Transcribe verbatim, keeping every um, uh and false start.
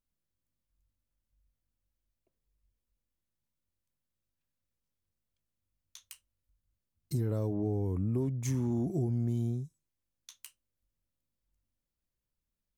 Ìràwọ̀ lójú omi.